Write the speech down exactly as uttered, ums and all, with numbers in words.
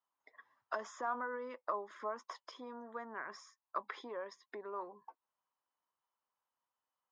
A summary of first team winners appears below.